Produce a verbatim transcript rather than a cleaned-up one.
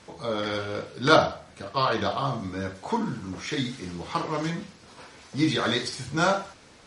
آه لا، كقاعدة عامة كل شيء محرم يجي عليه استثناء